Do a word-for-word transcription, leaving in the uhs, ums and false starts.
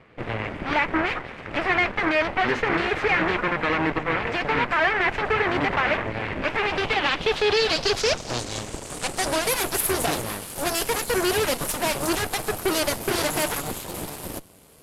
দেখো এখানে একটা মেল পজিশন দিয়েছি আমি, যে কোনো কালার ম্যাচিং করে নিতে পারে। এখানে দুটো রাখি সিঁড়ি রেখেছি, একটা গোল্ডেন একটা সিলভার, এবং এখানে একটা মিরর রেখেছি। মিররটা একটু খুলে খুলে দেখা